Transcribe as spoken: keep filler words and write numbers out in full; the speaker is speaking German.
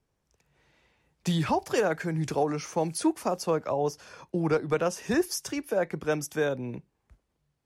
Die Haupträder können hydraulisch vom Zugfahrzeug aus oder über das Hilfstriebwerk gebremst werden.